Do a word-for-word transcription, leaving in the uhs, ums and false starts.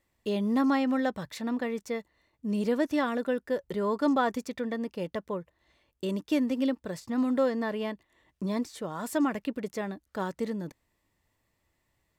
എണ്ണമയമുള്ള ഭക്ഷണം കഴിച്ച് നിരവധി ആളുകൾക്ക് രോഗം ബാധിച്ചിട്ടുണ്ടെന്ന് കേട്ടപ്പോൾ എനിക്ക് എന്തെങ്കിലും പ്രശ്നമുണ്ടോ എന്നറിയാൻ ഞാൻ ശ്വാസം അടക്കിപ്പിടിച്ചാണ് കാത്തിരുന്നത്.